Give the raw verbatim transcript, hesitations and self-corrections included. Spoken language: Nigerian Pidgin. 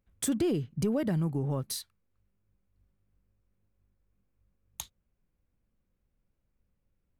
Today, the weather no go hot.